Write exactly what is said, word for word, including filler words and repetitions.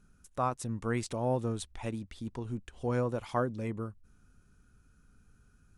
thoughts embraced all those petty people who toiled at hard labor.